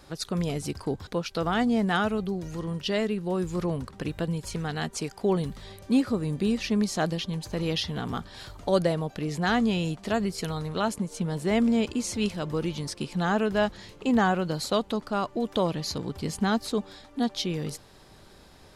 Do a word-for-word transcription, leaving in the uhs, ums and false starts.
hrvatskom jeziku. Poštovanje narodu Vurundjeri Voivurung, pripadnicima nacije Kulin, njihovim bivšim i sadašnjim starješinama. Odajemo priznanje i tradicionalnim vlasnicima zemlje i svih aboriđinskih naroda i naroda s otoka u Torresovu tjesnacu, na čijoj